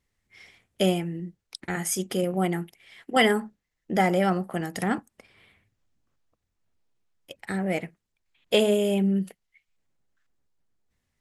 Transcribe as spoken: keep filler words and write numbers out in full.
Em, Así que bueno, bueno, dale, vamos con otra. A ver. em,